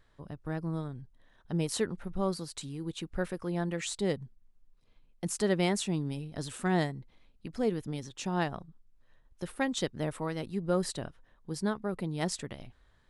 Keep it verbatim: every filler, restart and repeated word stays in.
At Bragelonne, I made certain proposals to you which you perfectly understood. Instead of answering me as a friend, you played with me as a child. The friendship, therefore, that you boast of was not broken yesterday.